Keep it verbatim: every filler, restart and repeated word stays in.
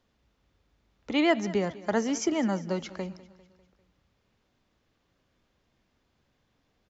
Привет, Сбер, развесели нас с дочкой.